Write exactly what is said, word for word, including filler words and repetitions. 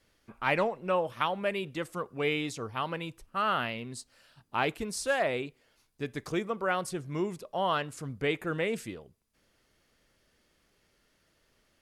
I don't know how many different ways or how many times I can say that the Cleveland Browns have moved on from Baker Mayfield.